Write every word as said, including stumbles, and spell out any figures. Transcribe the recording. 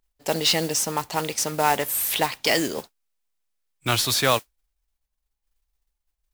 Utan det kändes som att han liksom började flacka ur. När social